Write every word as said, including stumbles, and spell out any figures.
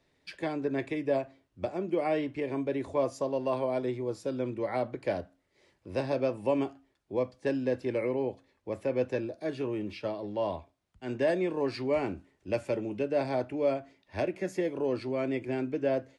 شکاندنەکەیدا بە ئەم دوعای پێغەمبەری خوا صلی الله عليه وسلم دوعا بکات: ذهب الظمأ وابتلت العروق وثبت الأجر إن شاء الله. ئەندانی ڕۆژوان لە فەرموودەدا هاتووە هەر کەسێک ڕۆژوانێک نان بدات